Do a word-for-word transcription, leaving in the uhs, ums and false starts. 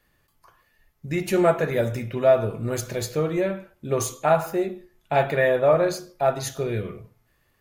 Dicho material titulado "Nuestra historia" los hace acreedores a disco de oro.